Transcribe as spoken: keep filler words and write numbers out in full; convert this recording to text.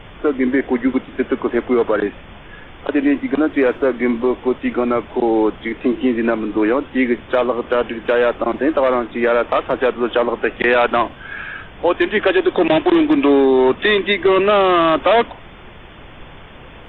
sa gimbe ko jugo ti te ko te pu ba re ade ne ji gana ti asa gimbo ko ti gana ko ji thinking dina mando yo ti cha la ta ti cha ya ta te ta ran chi ya la ta sa cha do cha la ta ke ya na o tin ti ka je ko ma pu ngun do tin ti gana ta